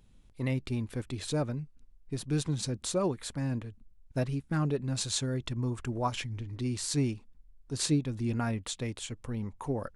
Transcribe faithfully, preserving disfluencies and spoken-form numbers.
In eighteen fifty-seven, his business had so expanded that he found it necessary to move to Washington, D C, the seat of the United States Supreme Court.